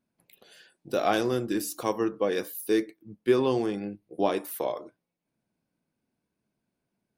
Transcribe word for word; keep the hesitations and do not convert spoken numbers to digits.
The island is covered by a thick, billowing white fog.